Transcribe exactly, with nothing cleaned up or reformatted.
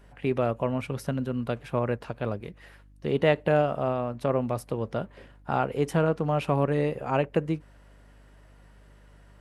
চাকরি বা কর্মসংস্থানের জন্য তাকে শহরে থাকা লাগে। তো এটা একটা আহ, চরম বাস্তবতা। আর এছাড়া তোমার শহরে আরেকটা দিক